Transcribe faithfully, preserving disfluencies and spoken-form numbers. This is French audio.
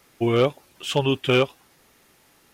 Bauer, son auteur.